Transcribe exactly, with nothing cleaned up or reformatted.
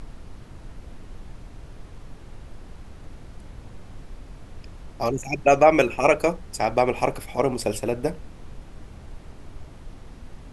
انا ساعات بقى بعمل حركه ساعات بعمل حركه في حوار المسلسلات ده.